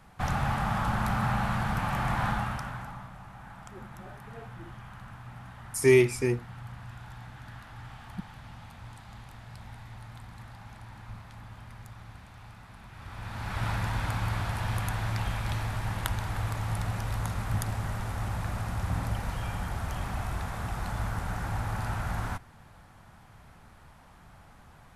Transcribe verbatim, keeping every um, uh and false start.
Sei, sei.